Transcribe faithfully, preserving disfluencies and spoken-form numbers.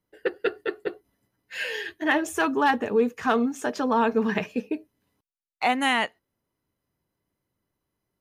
And I'm so glad that we've come such a long way. And that